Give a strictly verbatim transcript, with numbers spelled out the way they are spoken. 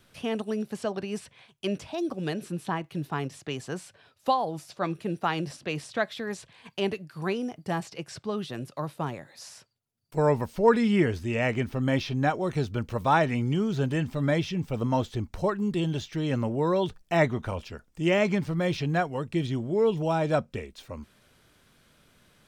handling facilities, entanglements inside confined spaces, falls from confined space structures, and grain dust explosions or fires. For over forty years, the Ag Information Network has been providing news and information for the most important industry in the world, agriculture. The Ag Information Network gives you worldwide updates from